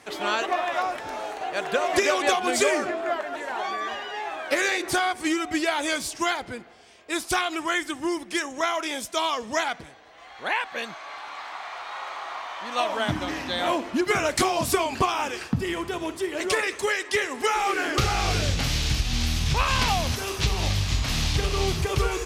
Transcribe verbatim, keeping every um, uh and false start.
D O double G. It ain't time for you to be out here strapping. It's time to raise the roof, get rowdy, and start rapping. Rapping? You love rap, don't you, J R? Oh, you better call somebody. D O double G. And can't quit, get rowdy. Rowdy. Oh!